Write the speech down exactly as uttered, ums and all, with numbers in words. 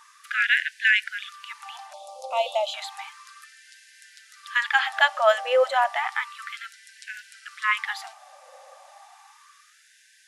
Mascara apply कर लूँगी अपनी आई लैशेस में। हल्का हल्का कर्ल भी हो जाता है एंड यू कैन अप्लाई कर सकते हो।